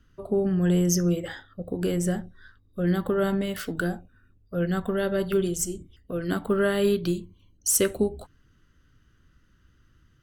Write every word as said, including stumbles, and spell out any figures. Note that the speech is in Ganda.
kuwummuleziwera okugeza olunaku lwa meefuga, olunaku lw'abajulizi, olunaku lwa Idi, Ssekukkulu